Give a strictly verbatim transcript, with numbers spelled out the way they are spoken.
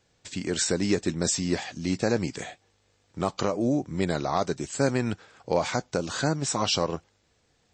في إرسالية المسيح لتلاميذه. نقرأ من العدد الثامن وحتى الخامس عشر